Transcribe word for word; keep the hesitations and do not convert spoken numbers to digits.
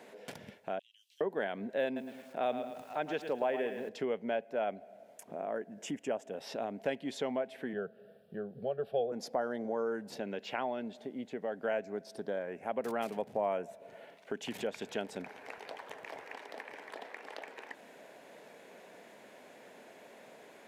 uh, program. And um, I'm just delighted to have met um, our Chief Justice. Um, thank you so much for your, your wonderful, inspiring words and the challenge to each of our graduates today. How about a round of applause for Chief Justice Jensen?